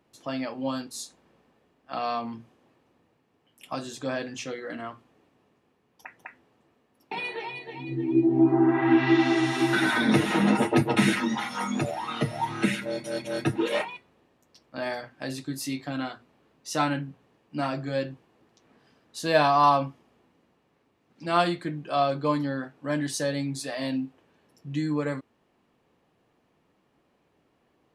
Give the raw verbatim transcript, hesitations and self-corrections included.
playing at once. Um, I'll just go ahead and show you right now. There, as you could see, kind of sounded not good. So yeah, um, now you could uh, go in your render settings and do whatever